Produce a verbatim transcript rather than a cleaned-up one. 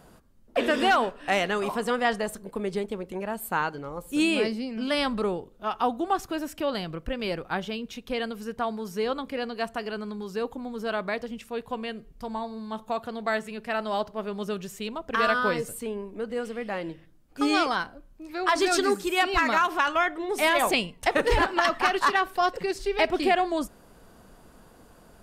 Entendeu? É, não, e fazer uma viagem dessa com comediante é muito engraçado, nossa. E imagina. Lembro, algumas coisas que eu lembro. Primeiro, a gente querendo visitar o museu, não querendo gastar grana no museu, como o museu era aberto, a gente foi comer, tomar uma coca no barzinho que era no alto pra ver o museu de cima, primeira ah, coisa. Ah, sim. Meu Deus, é verdade. Calma lá. A gente não queria cima. pagar o valor do museu. É assim. É porque eu quero tirar foto que eu estive é aqui. É porque era um museu.